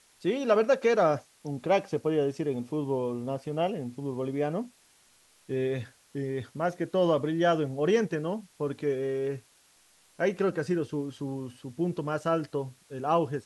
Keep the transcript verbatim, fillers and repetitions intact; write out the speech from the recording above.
Sí, la verdad que era un crack, se podría decir, en el fútbol nacional, en el fútbol boliviano. Eh, eh, más que todo ha brillado en Oriente, ¿no? Porque eh, ahí creo que ha sido su, su, su punto más alto, el auge